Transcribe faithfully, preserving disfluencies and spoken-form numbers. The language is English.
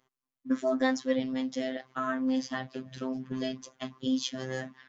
Before guns were invented, armies had to throw bullets at each other.